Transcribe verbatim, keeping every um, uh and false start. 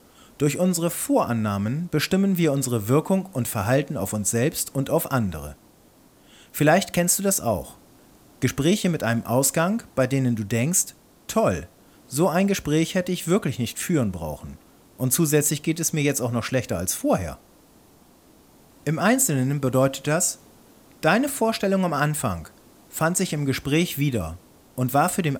Durch unsere Vorannahmen bestimmen wir unsere Wirkung und Verhalten auf uns selbst und auf andere. Vielleicht kennst du das auch. Gespräche mit einem Ausgang, bei denen du denkst, toll, so ein Gespräch hätte ich wirklich nicht führen brauchen. Und zusätzlich geht es mir jetzt auch noch schlechter als vorher. Im Einzelnen bedeutet das, deine Vorstellung am Anfang fand sich im Gespräch wieder und war für den